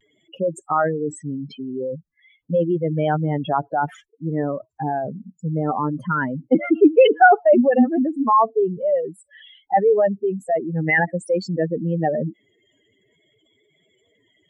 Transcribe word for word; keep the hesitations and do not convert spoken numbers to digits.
kids are listening to you. Maybe the mailman dropped off, you know, um, the mail on time. You know, like whatever the small thing is. Everyone thinks that, you know, manifestation doesn't mean that I'm